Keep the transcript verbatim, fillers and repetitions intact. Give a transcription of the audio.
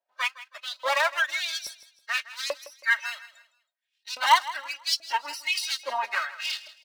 whatever it is that breaks your heart. And after we get that, we see she's going down.